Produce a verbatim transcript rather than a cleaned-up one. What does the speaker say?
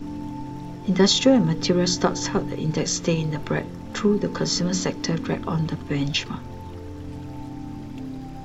Industrial and material stocks helped the index stay in the black, though the consumer sector dragged on the benchmark.